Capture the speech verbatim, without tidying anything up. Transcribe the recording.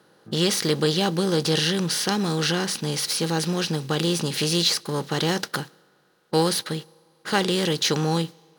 Если бы я был одержим самой ужасной из всевозможных болезней физического порядка, оспой, холерой, чумой,